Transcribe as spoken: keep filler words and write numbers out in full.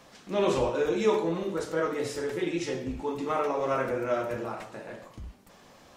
Non lo so, io comunque spero di essere felice e di continuare a lavorare per, per l'arte, ecco.